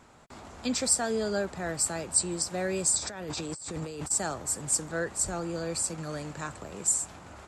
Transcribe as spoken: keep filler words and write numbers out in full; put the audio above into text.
Intracellular parasites use various strategies to invade cells and subvert cellular signaling pathways.